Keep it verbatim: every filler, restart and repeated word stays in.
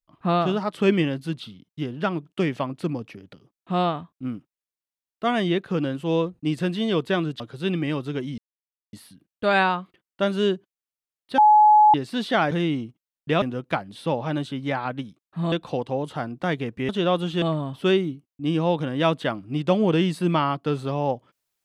就是他催眠了自己，也让对方这么觉得。嗯，当然也可能说你曾经有这样子讲，可是你没有这个意思。对啊，但是这样也是下来可以了解你的感受和那些压力，那些口头禅带给别人，了解到这些，所以你以后可能要讲你懂我的意思吗的时候，